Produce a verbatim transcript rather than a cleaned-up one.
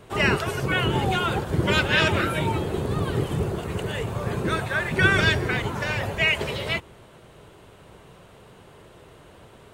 Down. On the ground, let it go. Grab everything. Go, Cody, go. Turn, Cody, turn. Stand, get your head.